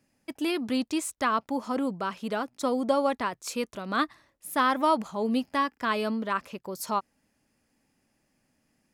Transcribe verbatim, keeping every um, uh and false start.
सङ्केतले British टापुहरूबाहिर चौधवटा क्षेत्रमा सार्वभौमिकता कायम राखेको छ।